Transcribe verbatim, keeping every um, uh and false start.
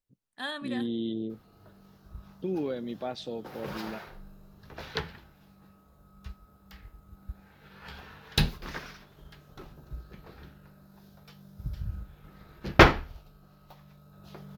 Ah, mira. Y tuve mi paso por la...